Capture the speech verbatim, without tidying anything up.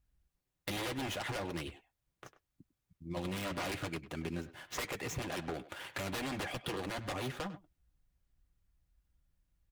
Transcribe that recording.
الليلة دي مش احلى اغنية، اغنية ضعيفة جدا بالنسبة، بس هي كانت اسم الالبوم. كانوا دايما بيحطوا الاغنية الضعيفة